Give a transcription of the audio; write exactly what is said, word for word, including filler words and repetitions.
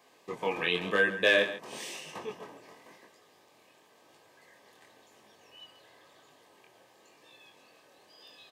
Beautiful Rainbird Day.